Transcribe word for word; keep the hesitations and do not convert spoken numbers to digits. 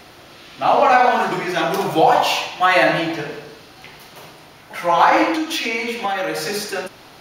Now what I want to do is I'm going to watch my ammeter, try to change my resistance